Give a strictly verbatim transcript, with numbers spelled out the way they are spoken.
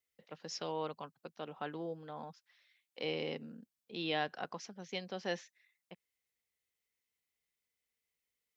el profesor o con respecto a los alumnos, em, y a a cosas así. Entonces,